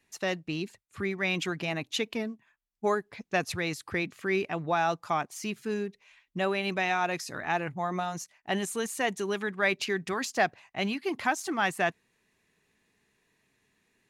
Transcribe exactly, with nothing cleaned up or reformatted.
grass-fed beef, free-range organic chicken, pork that's raised crate-free, and wild-caught seafood. No antibiotics or added hormones. And as Liz said, delivered right to your doorstep. And you can customize that